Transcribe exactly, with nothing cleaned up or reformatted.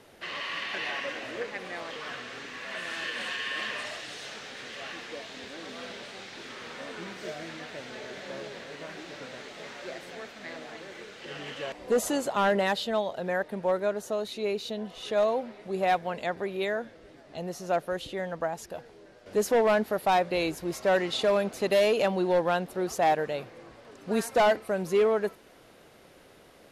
This is our National American Boar Goat Association show. We have one every year, and this is our first year in Nebraska. This will run for five days. We started showing today, and we will run through Saturday. We start from zero to